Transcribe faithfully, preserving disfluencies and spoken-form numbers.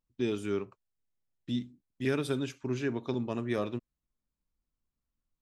de yazıyorum. Bir bir ara seninle şu projeye bakalım, bana bir yardım